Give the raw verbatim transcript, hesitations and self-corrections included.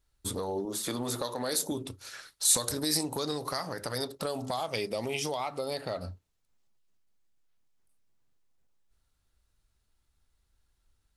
É o estilo musical que eu mais escuto. Só que de vez em quando no carro, aí tava indo trampar, velho, dá uma enjoada, né, cara?